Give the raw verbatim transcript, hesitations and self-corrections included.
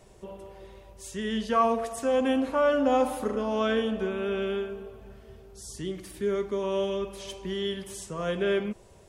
Sie jauchzen in heller Freude, singt für Gott, spielt seine